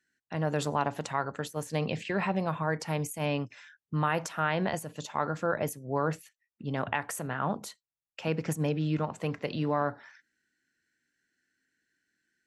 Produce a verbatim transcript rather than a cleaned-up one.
I know there's a lot of photographers listening. If you're having a hard time saying my time as a photographer is worth, you know, X amount, okay, because maybe you don't think that you are